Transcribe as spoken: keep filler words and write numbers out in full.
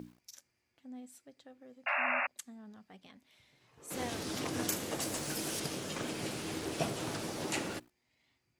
Can I switch over the camera? I don't know if I can. So,